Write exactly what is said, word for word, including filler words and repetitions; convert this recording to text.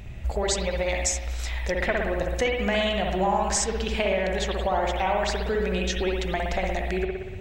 coursing events. They're covered with a thick mane of long, silky hair. This requires hours of grooming each week to maintain that beautiful